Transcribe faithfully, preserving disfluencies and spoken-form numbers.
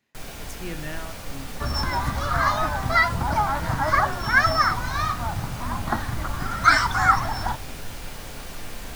It's here now.